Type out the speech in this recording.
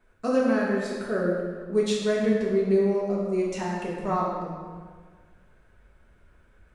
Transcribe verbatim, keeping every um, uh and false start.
Other matters occurred which rendered the renewal of the attack improbable.